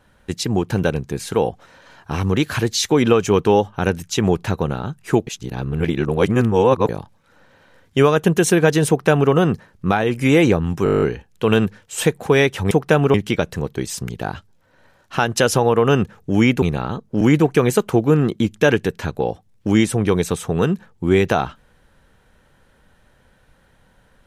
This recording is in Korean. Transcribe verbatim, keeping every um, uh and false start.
듣지 못한다는 뜻으로 아무리 가르치고 일러주어도 알아듣지 못하거나 효신이라문을 이루는 경우가 있는 뭐고요. 이와 같은 뜻을 가진 속담으로는 말귀의 연불 또는 쇠코의 경 속담으로 읽기 같은 것도 있습니다. 한자 성어로는 우이독이나 우이독경에서 독은 읽다를 뜻하고 우이송경에서 송은 외다,